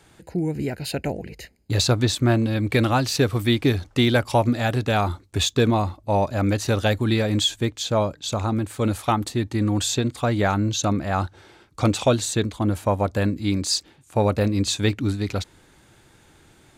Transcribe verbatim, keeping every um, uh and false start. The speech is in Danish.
kur virker så dårligt. Ja, så hvis man øh, generelt ser på, hvilke dele af kroppen er det, der bestemmer og er med til at regulere en svigt, så, så har man fundet frem til, at det er nogle centre i hjernen, som er kontrolcentrene for, hvordan ens, for hvordan ens svigt udvikler sig.